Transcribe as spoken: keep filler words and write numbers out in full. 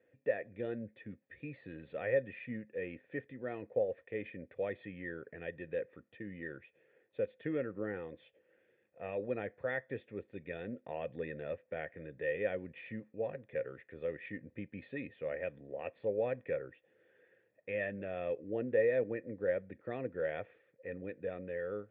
that gun to pieces. I had to shoot a fifty round qualification twice a year, and I did that for two years. So that's two hundred rounds. Uh, when I practiced with the gun, oddly enough, back in the day, I would shoot wad cutters because I was shooting P P C, so I had lots of wad cutters. And uh, one day I went and grabbed the chronograph and went down there